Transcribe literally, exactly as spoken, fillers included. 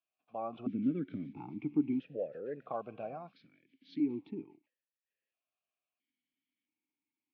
bonds with another compound to produce water and carbon dioxide, C O two.